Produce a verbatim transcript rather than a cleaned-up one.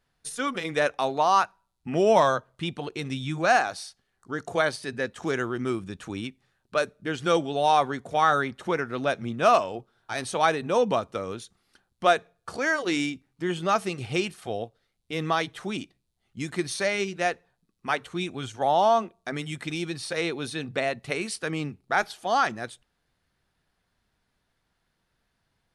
assuming that a lot more people in the U S requested that Twitter remove the tweet, but there's no law requiring Twitter to let me know, and so I didn't know about those. But clearly, there's nothing hateful in my tweet. You could say that my tweet was wrong. I mean, you could even say it was in bad taste. I mean, that's fine. That's